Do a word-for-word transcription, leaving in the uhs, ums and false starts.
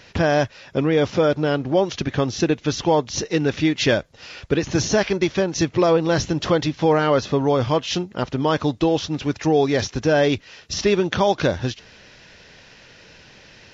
pair, and Rio Ferdinand wants to be considered for squads in the future. But it's the second defensive blow in less than twenty-four hours for Roy Hodgson after Michael Dawson's withdrawal yesterday. Stephen Colker has